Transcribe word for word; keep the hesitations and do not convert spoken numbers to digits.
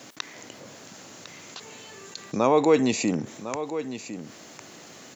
новогодний фильм новогодний фильм